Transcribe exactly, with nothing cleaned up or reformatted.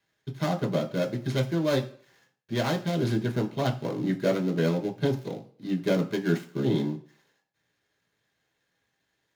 to talk about that, because I feel like the iPad is a different platform. You've got an available pencil. You've got a bigger screen.